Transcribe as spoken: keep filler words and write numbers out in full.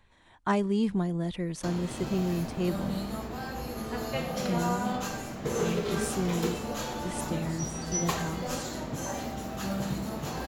I leave my letters on the sitting room table. And I descend the stairs to the house.